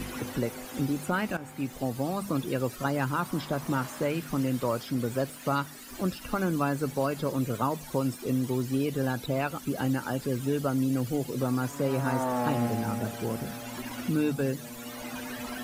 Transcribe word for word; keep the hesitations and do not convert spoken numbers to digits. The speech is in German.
Blick in die Zeit, als die Provence und ihre freie Hafenstadt Marseille von den Deutschen besetzt war und tonnenweise Beute und Raubkunst in Gosier de la Terre, wie eine alte Silbermine hoch über Marseille heißt, eingelagert wurde. Möbel,